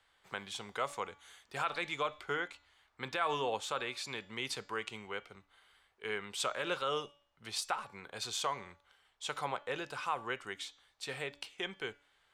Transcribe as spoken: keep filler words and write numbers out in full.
man ligesom gør for det. Det har et rigtig godt perk, men derudover så er det ikke sådan et meta-breaking weapon. Øhm, så allerede ved starten af sæsonen, så kommer alle, der har Redrix, til at have et kæmpe